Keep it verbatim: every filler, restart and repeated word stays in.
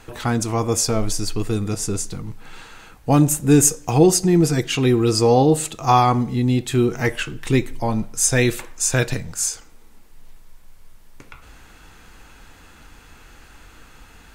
kinds of other services within the system. Once this host name is actually resolved, um, you need to actually click on Save Settings.